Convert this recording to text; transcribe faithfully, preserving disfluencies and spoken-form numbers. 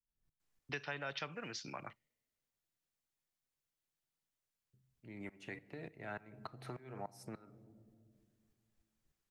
Detaylı açabilir misin bana? ilgimi çekti. Yani katılıyorum aslında.